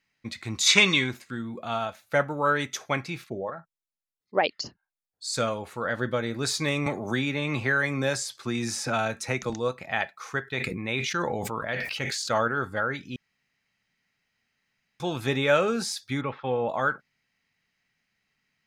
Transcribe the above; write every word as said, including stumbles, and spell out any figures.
to continue through uh, February twenty-fourth. Right. So for everybody listening, reading, hearing this, please uh, take a look at Cryptic Nature over at Kickstarter. Very easy. Beautiful videos, beautiful art.